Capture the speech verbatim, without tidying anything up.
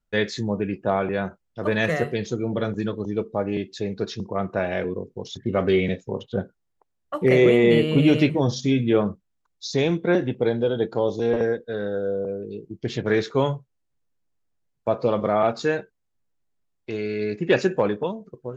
decimo dell'Italia. A Ok. Venezia penso che un branzino così lo paghi centocinquanta euro, forse ti va bene, forse. Ok, E quindi io ti quindi consiglio sempre di prendere le cose, eh, il pesce fresco, fatto alla brace. E ti piace il polipo?